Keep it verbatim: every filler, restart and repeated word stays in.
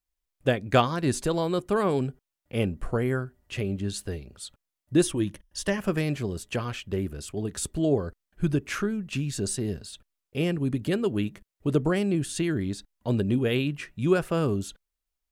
that God is still on the throne, and prayer changes things. This week, staff evangelist Josh Davis will explore who the true Jesus is, and we begin the week with a brand new series on the New Age, U F Os,